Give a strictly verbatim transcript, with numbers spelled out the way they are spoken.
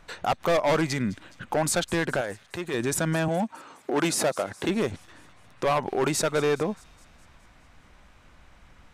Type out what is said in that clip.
आपका ओरिजिन कौन सा स्टेट का है, ठीक है। जैसे मैं हूँ उड़ीसा का, ठीक है, तो आप उड़ीसा का दे दो।